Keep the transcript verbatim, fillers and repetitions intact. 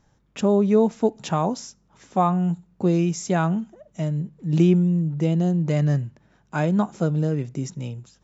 Chong You Fook Charles Fang Guixiang and Lim Denan Denon are you not familiar with these names